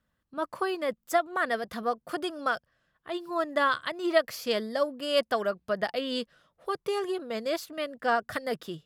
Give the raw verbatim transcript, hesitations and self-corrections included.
ꯃꯈꯣꯏꯅ ꯆꯞ ꯃꯥꯟꯅꯕ ꯊꯕꯛ ꯈꯨꯗꯤꯡꯃꯛ ꯑꯩꯉꯣꯟꯗ ꯑꯅꯤꯔꯛ ꯁꯦꯜ ꯂꯧꯒꯦ ꯇꯧꯔꯛꯄꯗ ꯑꯩ ꯍꯣꯇꯦꯜꯒꯤ ꯃꯦꯅꯦꯖꯃꯦꯟꯠꯀ ꯈꯠꯅꯈꯤ꯫